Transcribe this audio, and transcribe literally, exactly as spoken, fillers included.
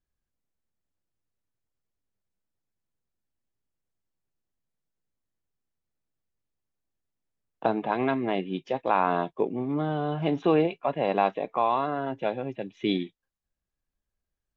Tầm tháng năm này thì chắc là cũng ờ, hên xui ấy, có thể là sẽ có trời hơi sầm xì.